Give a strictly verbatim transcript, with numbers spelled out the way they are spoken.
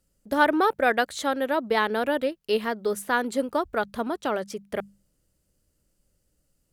ଧର୍ମା ପ୍ରଡକ୍ସନର ବ୍ୟାନରରେ ଏହା ଦୋସାଂଝଙ୍କ ପ୍ରଥମ ଚଳଚ୍ଚିତ୍ର ।